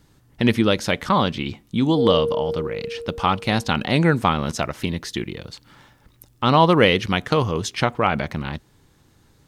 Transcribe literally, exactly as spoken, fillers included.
And if you like psychology, you will love All the Rage, the podcast on anger and violence out of Phoenix Studios. On All the Rage, my co-host Chuck Rybeck and I